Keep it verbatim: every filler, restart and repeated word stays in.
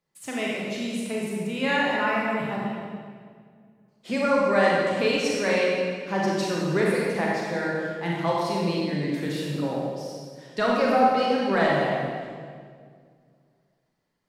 To make a cheese quesadilla, and I haven't had it. Hero Bread tastes great, has a terrific texture, and helps you meet your nutrition goals. Don't give up being a breadhead.